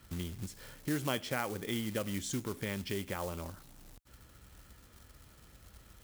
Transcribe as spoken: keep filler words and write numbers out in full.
means. Here's my chat with A E W superfan Jake Allenor.